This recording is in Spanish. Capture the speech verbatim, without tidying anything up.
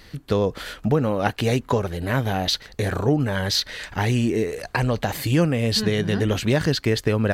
Bueno, aquí hay coordenadas, eh, runas, hay eh, anotaciones de, uh-huh. de, de los viajes que este hombre